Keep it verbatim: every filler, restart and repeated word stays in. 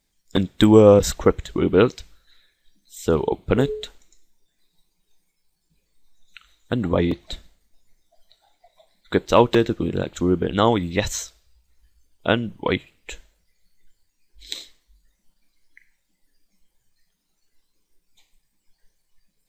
and do a script rebuild. So open it and wait. Script's outdated, we'd like to rebuild now, yes. And wait.